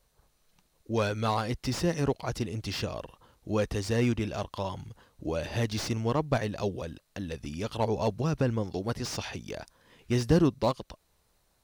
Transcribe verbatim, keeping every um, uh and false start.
ومع اتساع رقعة الانتشار وتزايد الأرقام وهاجس المربع الأول الذي يقرع أبواب المنظومة الصحية، يزداد الضغط